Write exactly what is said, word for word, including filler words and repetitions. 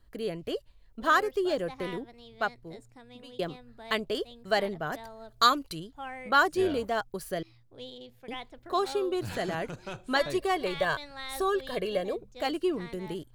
భాక్రీ అంటే భారతీయ రొట్టెలు, పప్పు, బియ్యం అంటే వరన్ భాత్, ఆమ్టి, భాజీ లేదా ఉసల్, కోషిమ్బీర్ సలాడ్, మజ్జిగ లేదా సోల్ కఢిలను కలిగి ఉంటుంది.